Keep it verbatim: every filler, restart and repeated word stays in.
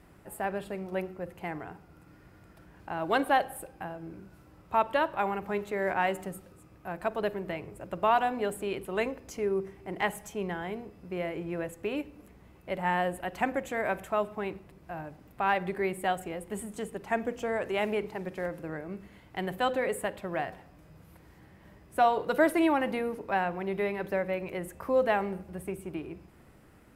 establishing link with camera. Uh, once that's um, popped up, I want to point your eyes to a couple different things. At the bottom, you'll see it's a link to an S T nine via a U S B. It has a temperature of twelve point five degrees Celsius. This is just the temperature, the ambient temperature of the room, and the filter is set to red. So the first thing you want to do uh, when you're doing observing is cool down the C C D.